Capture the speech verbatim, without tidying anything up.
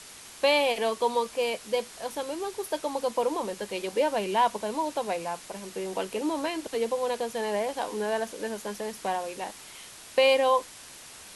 Pero como que, de, o sea, a mí me gusta como que por un momento que yo voy a bailar, porque a mí me gusta bailar, por ejemplo, y en cualquier momento yo pongo una canción de esa, una de, las, de esas canciones para bailar. Pero